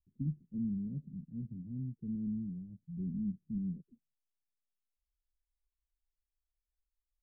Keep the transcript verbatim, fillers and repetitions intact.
Kies om in lot in eigen hannen te nemen waard de u sneeuwt.